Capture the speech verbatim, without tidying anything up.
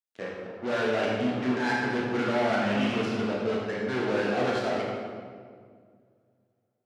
Okay, where like you, you actively put it on and you listen to the whole thing through, where other stuff